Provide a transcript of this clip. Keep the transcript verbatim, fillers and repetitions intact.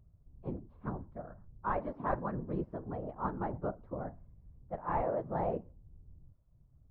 encounter. I just had one recently on my book tour that I was like,